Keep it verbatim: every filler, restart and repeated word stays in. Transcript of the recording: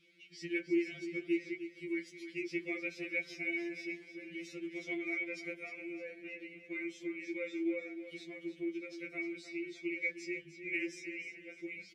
Se le cuisance que qui veut qui se cosa se verse lui se doit s'en das catalogue et point sur les oiseaux qui sont autour de das catalogue aussi sur les gâteaux mais c'est la police